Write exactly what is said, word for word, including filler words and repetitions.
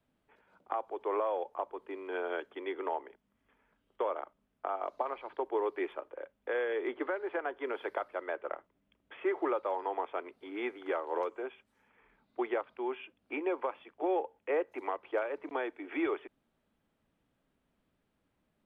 από το λαό, από την ε, κοινή γνώμη. Τώρα, α, πάνω σε αυτό που ρωτήσατε, ε, η κυβέρνηση ανακοίνωσε κάποια μέτρα. Ψίχουλα τα ονόμασαν οι ίδιοι αγρότες, που για αυτούς είναι βασικό αίτημα πια, αίτημα επιβίωσης.